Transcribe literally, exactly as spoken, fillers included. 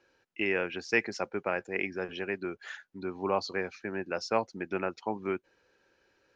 Et euh, je sais que ça peut paraître exagéré de, de vouloir se réaffirmer de la sorte, mais Donald Trump veut